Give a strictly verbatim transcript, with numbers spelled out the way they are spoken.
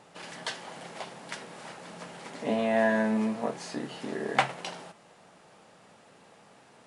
And let's see here.